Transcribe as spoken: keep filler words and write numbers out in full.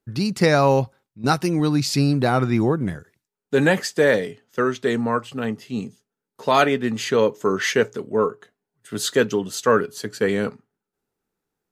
detail, nothing really seemed out of the ordinary. The next day, Thursday, March nineteenth, Claudia didn't show up for her shift at work, which was scheduled to start at six a.m.